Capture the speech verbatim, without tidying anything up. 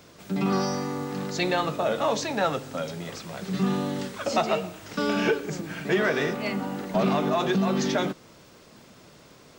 Sing down the phone. Oh, sing down the phone. Yes, right. Are you ready? Yeah. I'll, I'll, I'll just, I'll just chunk.